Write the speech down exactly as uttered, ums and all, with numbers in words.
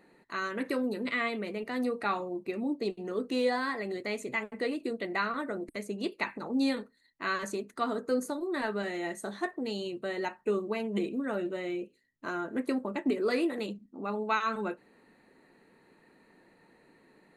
À, nói chung những ai mà đang có nhu cầu kiểu muốn tìm nửa kia á, là người ta sẽ đăng ký cái chương trình đó rồi người ta sẽ ghép cặp ngẫu nhiên, à, sẽ coi thử tương xứng nè, về sở thích nè, về lập trường quan điểm, rồi về à, nói chung khoảng cách địa lý nữa nè, vân vân. Và